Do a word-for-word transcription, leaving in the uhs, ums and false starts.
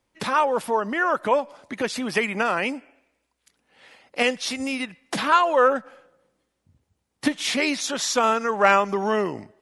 power for a miracle because she was eighty-nine. And she needed power to chase her son around the room.